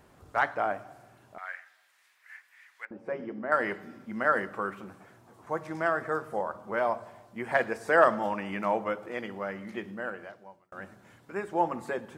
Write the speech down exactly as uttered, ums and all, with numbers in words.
In fact, I, I when they say you marry you marry a person, what'd you marry her for? Well, you had the ceremony, you know, but anyway, you didn't marry that woman or anything. But this woman said